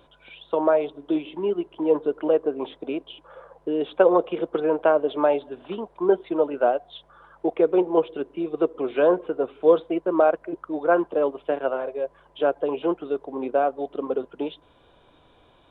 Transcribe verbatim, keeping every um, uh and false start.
são mais de dois mil e quinhentos atletas inscritos, estão aqui representadas mais de vinte nacionalidades, o que é bem demonstrativo da pujança, da força e da marca que o Grande Trail da Serra d'Arga já tem junto da comunidade ultramaratonista.